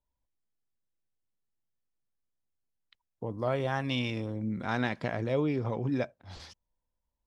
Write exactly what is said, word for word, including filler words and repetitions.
والله يعني انا كاهلاوي هقول لا.